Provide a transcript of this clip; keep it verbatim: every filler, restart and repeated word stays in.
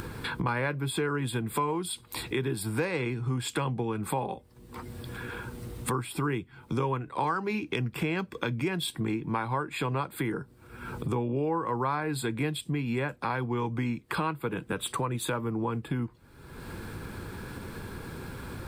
My adversaries and foes, it is they who stumble and fall. Verse three, though an army encamp against me, my heart shall not fear. Though war arise against me, yet I will be confident. That's twenty-seven, one, two.